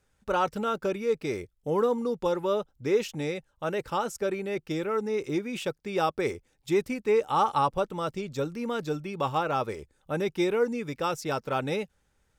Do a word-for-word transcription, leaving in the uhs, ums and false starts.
પ્રાર્થના કરીએ કે, ઓણમનું પર્વ દેશને અને ખાસ કરીને કેરળને એવી શક્તિ આપે, જેથી તે આ આફતમાંથી જલ્દીમાં જલ્દી બહાર આવે અને કેરળની વિકાસ યાત્રાને